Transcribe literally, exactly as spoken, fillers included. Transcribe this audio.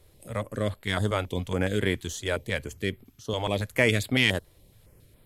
ro- rohkea, hyvän tuntuinen yritys ja tietysti suomalaiset keihäsmiehet.